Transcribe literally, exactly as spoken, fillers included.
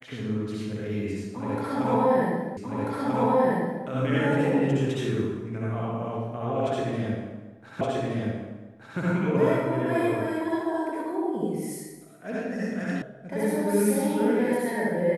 Movies from the eighties. Oh, like, come on. Oh, come on. American Ninja two. You know, I'll, I'll, I'll watch it again. Watch it again. Why, why, why not about the movies? I, I, I, That's what I'm saying.